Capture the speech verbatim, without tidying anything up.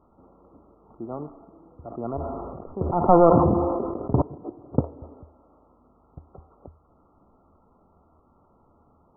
Girón, rápidamente. A favor.